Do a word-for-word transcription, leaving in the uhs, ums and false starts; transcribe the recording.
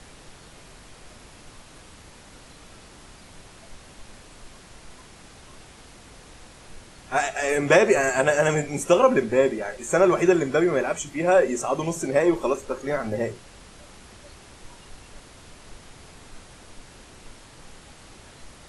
امبابي، انا انا مستغرب لامبابي، يعني السنه الوحيده اللي امبابي ما يلعبش فيها يصعدوا نص نهائي وخلاص داخلين على النهائي.